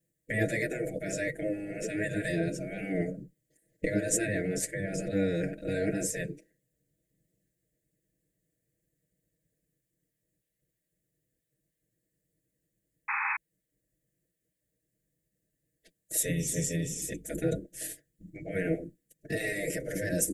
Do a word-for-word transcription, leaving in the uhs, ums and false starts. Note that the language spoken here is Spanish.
Fíjate que tampoco sé cómo se bailaría eso, pero igual estaría más curiosa la, la de Brasil. Sí, sí, sí, sí, sí, total. Bueno, eh, ¿qué prefieres?